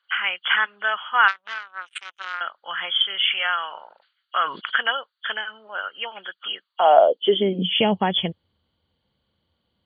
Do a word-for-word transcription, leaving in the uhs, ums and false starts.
海滩的话，那我觉得我还是需要，嗯，可能可能我用的地，呃，就是需要花钱。